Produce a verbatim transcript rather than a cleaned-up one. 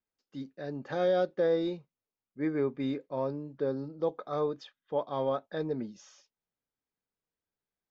The entire day we will be on the lookout for our enemies.